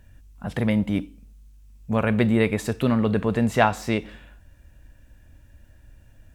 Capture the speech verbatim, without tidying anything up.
Altrimenti vorrebbe dire che se tu non lo depotenziassi